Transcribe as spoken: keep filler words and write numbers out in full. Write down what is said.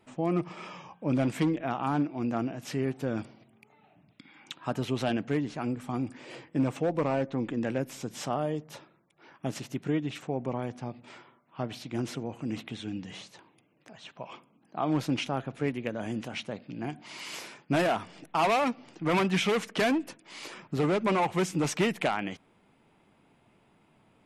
vorne. Und dann fing er an und dann erzählte, hatte so seine Predigt angefangen. In der Vorbereitung, in der letzten Zeit, als ich die Predigt vorbereitet habe, habe ich die ganze Woche nicht gesündigt. Da dachte ich, boah, da muss ein starker Prediger dahinter stecken. Ne? Naja, aber wenn man die Schrift kennt, so wird man auch wissen, das geht gar nicht.